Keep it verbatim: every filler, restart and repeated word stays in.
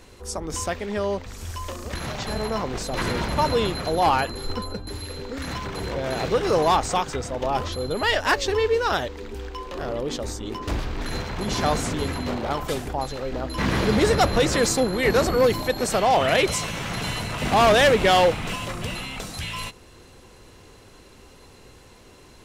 on the second hill. Actually, I don't know how many stocks there's. Probably a lot. Yeah, I believe there's a lot of stocks in this level, actually. There might... Actually, maybe not. I don't know. We shall see. We shall see indeed. I don't feel like pausing it right now. The music that plays here is so weird. It doesn't really fit this at all, right? Oh, there we go.